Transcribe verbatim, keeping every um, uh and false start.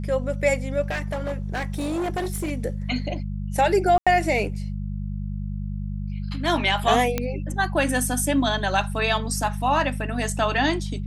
que eu perdi meu cartão aqui em Aparecida. Só ligou pra gente. Não, minha avó Ai. fez a mesma coisa essa semana. Ela foi almoçar fora, foi no restaurante,